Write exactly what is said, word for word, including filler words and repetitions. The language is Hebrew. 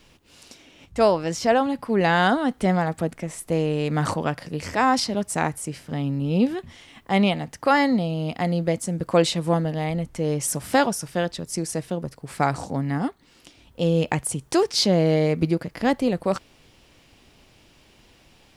טוב, אז שלום לכולם, אתם על הפודקאסט מאחורי הכריכה של הוצאת ספרי ניב. אני ענת כהן, אני בעצם בכל שבוע מראיינת סופר או סופרת שהוציאו ספר בתקופה האחרונה. הציטוט שבדיוק הקראתי לקוח